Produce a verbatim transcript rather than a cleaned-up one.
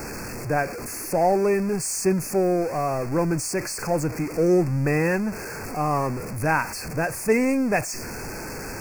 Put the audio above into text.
that fallen, sinful, uh, Romans six calls it the old man, um, that, that thing that's